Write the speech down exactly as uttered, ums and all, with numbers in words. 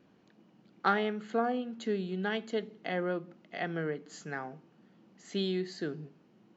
I am flying to United Arab Emirates now see you soon